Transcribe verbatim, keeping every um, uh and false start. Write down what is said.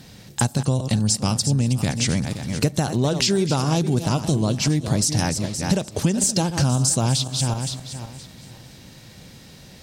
Ethical and responsible manufacturing. Get that luxury vibe without the luxury price tag. Hit up quince dot com slash shop.